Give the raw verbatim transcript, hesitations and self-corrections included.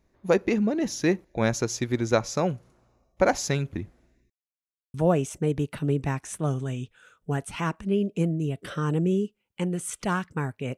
vai permanecer com essa civilização para sempre. Voice may be coming back slowly. What's happening in the economy and the stock market